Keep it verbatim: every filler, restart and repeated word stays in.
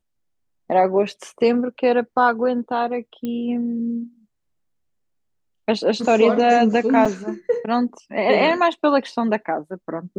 Era agosto, setembro, que era para aguentar aqui hum, a, a O história forte, da, no da fundo. casa. Pronto, era era Yeah. mais pela questão da casa, pronto.